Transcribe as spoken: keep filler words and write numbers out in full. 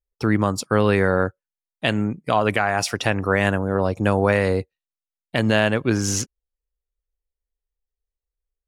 three months earlier, and oh, the guy asked for ten grand, and we were like, no way. And then it was